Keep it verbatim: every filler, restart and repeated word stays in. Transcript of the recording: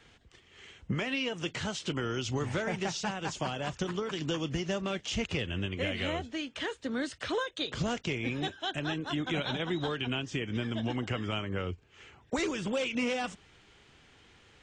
Many of the customers were very dissatisfied after learning there would be no more chicken. And then the guy it goes... It had the customers clucking. Clucking. And then, you, you know, and every word enunciated. And then the woman comes on and goes, we was waiting here...